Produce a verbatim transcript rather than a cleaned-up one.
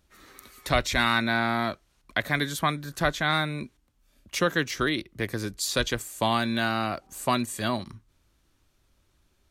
touch on, uh, I kind of just wanted to touch on Trick or Treat because it's such a fun, uh, fun film.